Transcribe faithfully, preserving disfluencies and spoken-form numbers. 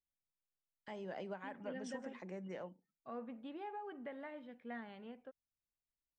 ايوه ايوه، عار- ب- الكلام ده بشوف بس. الحاجات دي او. اه بتجيبيها بقى وتدلعي شكلها، يعني هي